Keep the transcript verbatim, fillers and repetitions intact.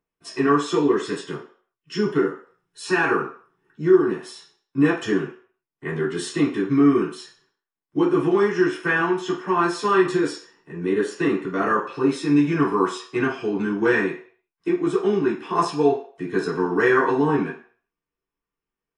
in our solar system: Jupiter, Saturn, Uranus, Neptune, and their distinctive moons. What the Voyagers found surprised scientists and made us think about our place in the universe in a whole new way. It was only possible because of a rare alignment.